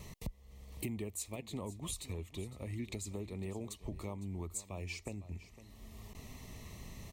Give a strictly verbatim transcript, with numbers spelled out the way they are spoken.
In der zweiten Augusthälfte erhielt das Welternährungsprogramm nur zwei Spenden.